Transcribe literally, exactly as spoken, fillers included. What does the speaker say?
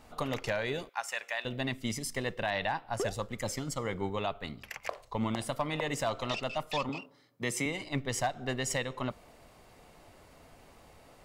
con lo que ha oído acerca de los beneficios que le traerá hacer su aplicación sobre Google App Engine. Como no está familiarizado con la plataforma, decide empezar desde cero con la